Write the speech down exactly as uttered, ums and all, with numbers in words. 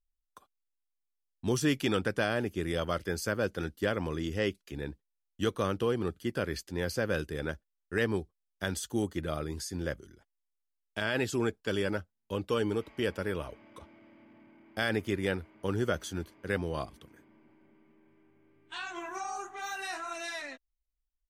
Pekka. Musiikin on tätä äänikirjaa varten säveltänyt Jarmo Lee Heikkinen, joka on toiminut kitaristina ja säveltäjänä Remu and Skooky Darlingsin levyllä. Äänisuunnittelijana on toiminut Pietari Laukka. Äänikirjan on hyväksynyt Remu Aaltonen.